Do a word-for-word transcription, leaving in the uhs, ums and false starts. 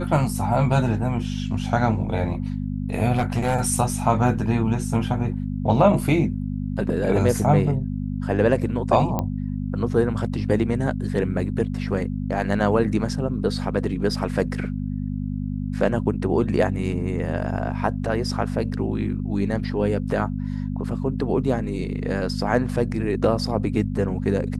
فكرة ان الصحيان بدري ده مش مش حاجة م... يعني يقول لك لسه اصحى بدري ولسه مش عارف ايه. والله مفيد. ده ده- ده الصحيان مية في المية. بدري. خلي بالك النقطة دي، اه. النقطة دي أنا ما خدتش بالي منها غير ما كبرت شوية. يعني أنا والدي مثلا بيصحى بدري، بيصحى الفجر. فأنا كنت بقول يعني آه، حتى يصحى الفجر وي- وينام شوية بتاع. فكنت بقول يعني آه، صحيان الفجر ده صعب جدا وكده.